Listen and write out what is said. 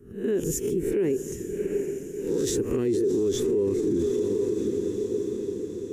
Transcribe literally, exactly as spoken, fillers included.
That was Keith Wright. What a surprise it was for